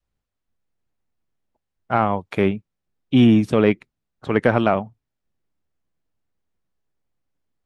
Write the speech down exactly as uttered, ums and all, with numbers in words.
Ah, ok. ¿Y sobre, sobre qué has hablado?